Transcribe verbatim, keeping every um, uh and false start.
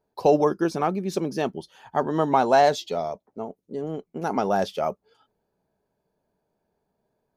coworkers, and I'll give you some examples. I remember my last job. No, not my last job.